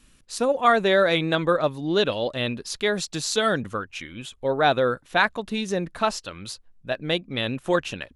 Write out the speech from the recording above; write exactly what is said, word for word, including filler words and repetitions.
So are there a number of little and scarce discerned virtues, or rather faculties and customs, that make men fortunate.